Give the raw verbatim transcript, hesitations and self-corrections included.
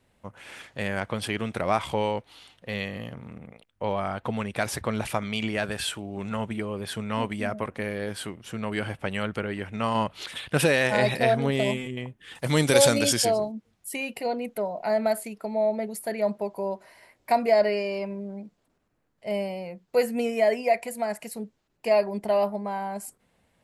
eh, a conseguir un trabajo eh, o a comunicarse con la familia de su novio o de su novia Ujú. porque su, su novio es español, pero ellos no. No sé, Ay, es, qué es bonito. muy, es muy Qué interesante, sí, sí, sí. bonito. Sí, qué bonito. Además, sí, como me gustaría un poco cambiar, em, eh, pues mi día a día, que es más, que es un, que hago un trabajo más.